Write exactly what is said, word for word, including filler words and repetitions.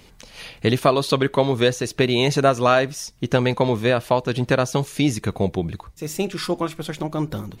Ele falou sobre como vê essa experiência das lives e também como vê a falta de interação física com o público. Você sente o show quando as pessoas estão cantando.